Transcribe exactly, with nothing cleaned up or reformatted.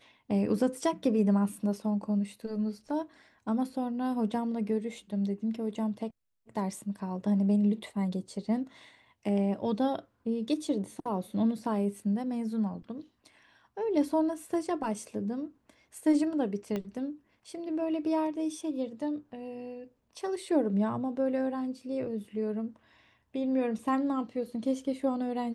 Ee, uzatacak gibiydim aslında son konuştuğumuzda ama sonra hocamla görüştüm. Dedim ki hocam tek dersim kaldı. Hani beni lütfen geçirin. Ee, o da e, geçirdi sağ olsun. Onun sayesinde mezun oldum. Öyle sonra staja başladım. Stajımı da bitirdim. Şimdi böyle bir yerde işe girdim. Ee, çalışıyorum ya ama böyle öğrenciliği özlüyorum. Bilmiyorum sen ne yapıyorsun? Keşke şu an öğrenci